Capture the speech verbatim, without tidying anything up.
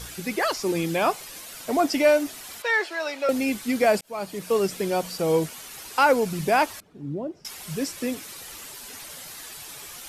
with the gasoline now. And once again, there's really no need for you guys to watch me fill this thing up, so I will be back once this thing